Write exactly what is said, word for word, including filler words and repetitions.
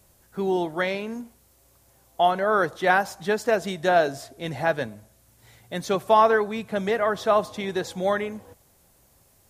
who will reign on earth just, just as He does in heaven. And so, Father, we commit ourselves to You this morning.